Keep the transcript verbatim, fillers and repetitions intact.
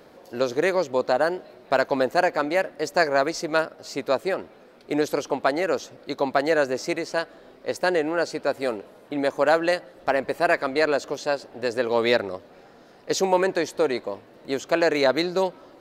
Los griegos votarán para comenzar a cambiar esta gravísima situación y nuestros compañeros y compañeras de Syriza están en una situación inmejorable para empezar a cambiar las cosas desde el gobierno. Es un momento histórico y Euskal Herria Bildu